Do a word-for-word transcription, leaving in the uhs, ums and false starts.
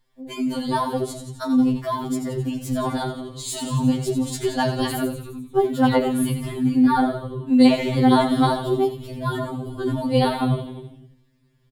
ਦਿਨ ਲਾਲਚ ਅਮਰੀਕਾ ਵਿੱਚ ਗੱਡੀ ਚਲਾਉਣਾ ਸ਼ੁਰੂ ਵਿੱਚ ਮੁਸ਼ਕਿਲ ਲੱਗਦਾ ਸੀ ਪਰ ਡਰਾਈਵਿੰਗ ਸਿੱਖਣ ਦੇ ਨਾਲ ਮੇਰੇ ਨਾਲ ਹਾਂ ਕਿਵੇਂ ਕਿੰਨਾ ਅਨੁਕੂਲ ਹੋ ਗਿਆ।